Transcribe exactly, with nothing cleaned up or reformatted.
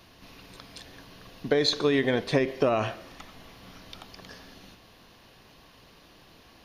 Basically, you're going to take the